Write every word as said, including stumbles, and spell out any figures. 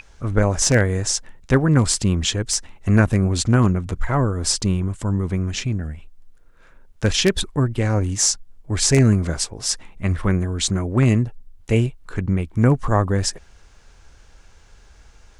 of Belisarius, there were no steamships, and nothing was known of the power of steam for moving machinery. The ships or galleys were sailing vessels, and when there was no wind, they could make no progress